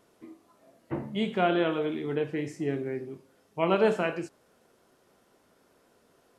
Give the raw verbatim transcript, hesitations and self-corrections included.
ഈ കാലയളവിൽ ഇവിടെ ഫേസ് ചെയ്യാൻ കഴിഞ്ഞു. വളരെ സാറ്റിസ്ഫൈ